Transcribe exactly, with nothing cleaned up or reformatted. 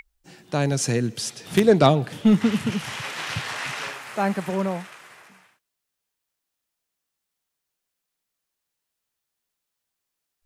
deiner selbst. Vielen Dank. Danke, Bruno.